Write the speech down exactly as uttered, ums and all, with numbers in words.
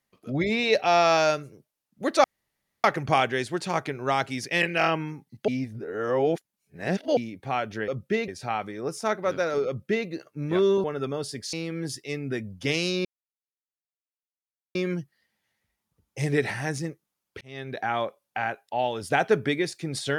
We um we're talking talking Padres, we're talking Rockies, and um either Padres, a big Javi. Let's talk about that. A, a big move, yeah. One of the most extremes in the game, and it hasn't panned out at all. Is that the biggest concern?